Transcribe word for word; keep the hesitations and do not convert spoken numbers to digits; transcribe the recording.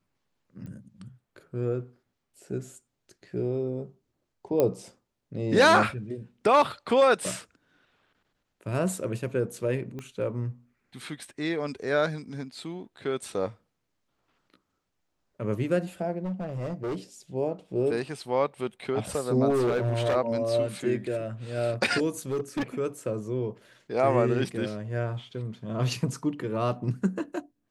Kürzest, kür, kurz. Nee, ja, Ja, für wen? doch, Wa- kurz. Was? Aber ich habe ja zwei Buchstaben. Du fügst E und R hinten hinzu, kürzer. Aber wie war die Frage nochmal? Hä? Welches Wort wird. Welches Wort wird Ach kürzer, wenn man so, zwei Buchstaben oh, hinzufügt? Digga. Ja, kurz wird zu kürzer, so. Ja, Mann, richtig. Digga, ja, stimmt. Ja, habe ich jetzt gut geraten.